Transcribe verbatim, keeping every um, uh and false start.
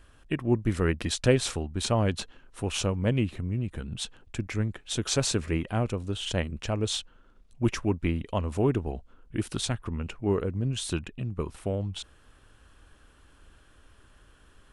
It would be very distasteful, besides, for so many communicants to drink successively out of the same chalice, which would be unavoidable if the sacrament were administered in both forms.